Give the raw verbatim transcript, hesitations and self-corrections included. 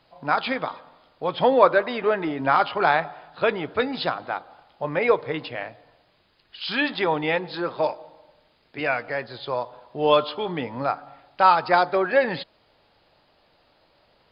拿去吧，我从我的利润里拿出来和你分享的，我没有赔钱。十九年之后，比尔盖茨说：“我出名了，大家都认识。”